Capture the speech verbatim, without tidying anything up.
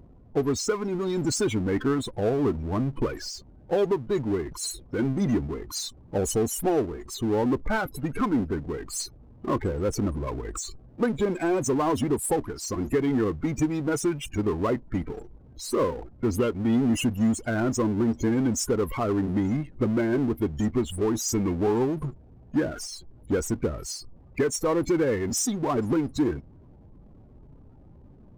Over seventy million decision makers all in one place. All the big wigs, then medium wigs, also small wigs who are on the path to becoming big wigs. Okay, that's enough about wigs. LinkedIn Ads allows you to focus on getting your B two B message to the right people. So, does that mean you should use ads on LinkedIn instead of hiring me, the man with the deepest voice in the world? Yes, yes it does. Get started today and see why LinkedIn